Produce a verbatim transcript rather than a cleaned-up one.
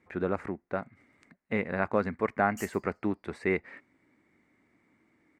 più della frutta, e la cosa importante, soprattutto se